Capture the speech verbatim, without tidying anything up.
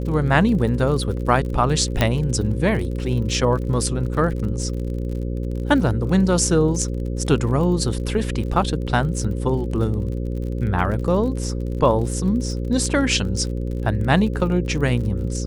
There were many windows with bright polished panes and very clean short muslin curtains. And on the windowsills stood rows of thrifty potted plants in full bloom. Marigolds, balsams, nasturtiums, and many-coloured geraniums.